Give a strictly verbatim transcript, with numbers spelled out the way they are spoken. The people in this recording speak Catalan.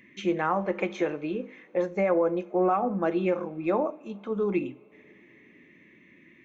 original d'aquest jardí es deu a Nicolau Maria Rubió i Tudurí.